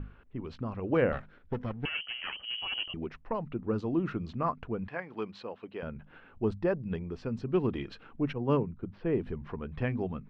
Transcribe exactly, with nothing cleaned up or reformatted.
He was not aware that the which prompted resolutions not to entangle himself again was deadening the sensibilities which alone could save him from entanglement.